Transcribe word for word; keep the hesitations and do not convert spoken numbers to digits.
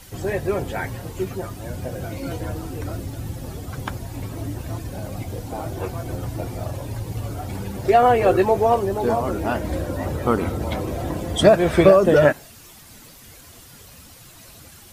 So they're doing Jack. Ja, ja, det må gå an, det må gå an. Du har det her. Hør du? Så vi fyller etter her.